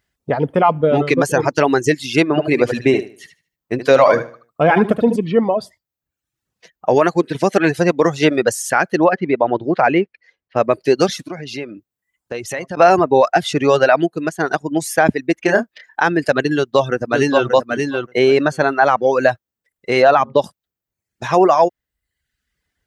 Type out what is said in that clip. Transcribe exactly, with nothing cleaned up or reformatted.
يعني بتلعب ممكن مثلا حتى لو ما نزلتش جيم ممكن يبقى في البيت. انت ايه رايك؟ اه يعني انت بتنزل جيم اصلا؟ او انا كنت الفتره اللي فاتت بروح جيم، بس ساعات الوقت بيبقى مضغوط عليك فما بتقدرش تروح الجيم. طيب ساعتها بقى ما بوقفش رياضه، لا ممكن مثلا اخد نص ساعه في البيت كده اعمل تمارين للظهر، تمارين للبطن، تمارين لل... ايه مثلا العب عقله، ايه العب ضغط، بحاول اعوض